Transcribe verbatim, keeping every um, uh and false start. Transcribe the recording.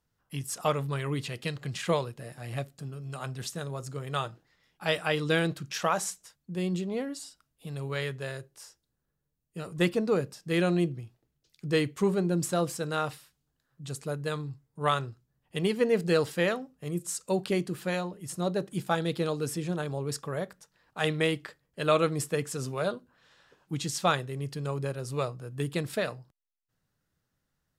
it's out of my reach. I can't control it. I, I have to n- understand what's going on. I, I learned to trust the engineers in a way that, you know, they can do it. They don't need me. They've proven themselves enough. Just let them run. And even if they'll fail, and it's okay to fail, it's not that if I make an old decision, I'm always correct. I make a lot of mistakes as well, which is fine. They need to know that as well, that they can fail.